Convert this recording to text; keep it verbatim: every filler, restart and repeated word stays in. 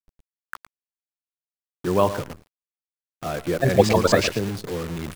You're welcome. Uh, if you have any more questions or need